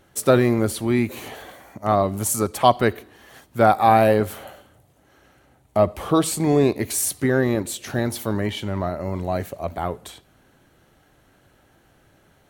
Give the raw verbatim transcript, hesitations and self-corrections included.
Studying this week, uh, this is a topic that I've uh, personally experienced transformation in my own life about.